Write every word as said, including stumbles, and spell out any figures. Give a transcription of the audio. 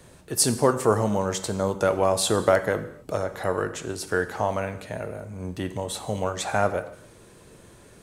It's important for homeowners to note that while sewer backup uh, coverage is very common in Canada, and indeed most homeowners have it,